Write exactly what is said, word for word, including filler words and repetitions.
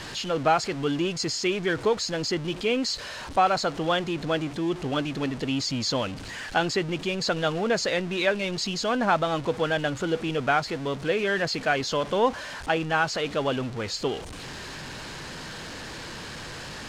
National Basketball League si Xavier Cooks ng Sydney Kings para sa twenty twenty-two twenty twenty-three season. Ang Sydney Kings ang nanguna sa N B L ngayong season habang ang koponan ng Filipino basketball player na si Kai Sotto ay nasa ikawalong pwesto.